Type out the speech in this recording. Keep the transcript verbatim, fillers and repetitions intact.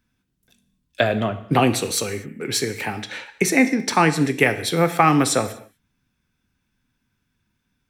Uh, nine. Nine sources, sorry, single account. Is there anything that ties them together? So if I found myself